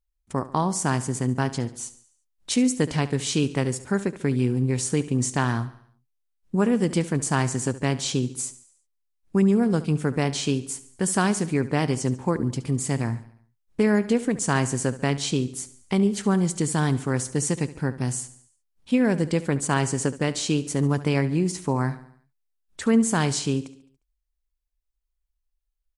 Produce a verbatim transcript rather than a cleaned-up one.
For all sizes and budgets. Choose the type of sheet that is perfect for you and your sleeping style. What are the different sizes of bed sheets? When you are looking for bed sheets, the size of your bed is important to consider. There are different sizes of bed sheets, and each one is designed for a specific purpose. Here are the different sizes of bed sheets and what they are used for. Twin size sheet.